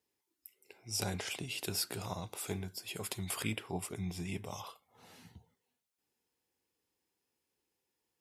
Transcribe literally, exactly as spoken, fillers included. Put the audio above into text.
Sein schlichtes Grab findet sich auf dem Friedhof in Seebach.